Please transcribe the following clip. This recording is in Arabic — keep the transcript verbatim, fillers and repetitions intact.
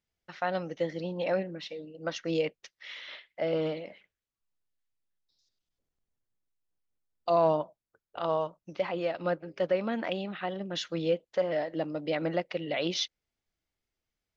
فعلا بتغريني قوي المشاوي المشويات. اه. اه. آه، دي حقيقة. ما انت دايما اي محل مشويات آه، لما بيعمل لك العيش